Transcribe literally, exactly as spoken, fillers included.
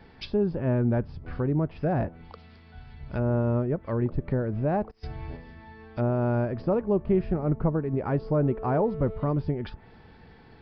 And that's pretty much that. Uh, yep, already took care of that. Uh, exotic location uncovered in the Icelandic Isles by promising... Ex